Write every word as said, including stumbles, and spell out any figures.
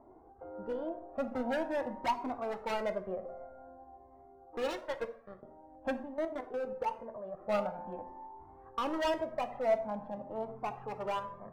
D. His behavior is definitely a form of abuse. The answer is C. His behavior is definitely a form of abuse. Unwanted sexual attention is sexual harassment.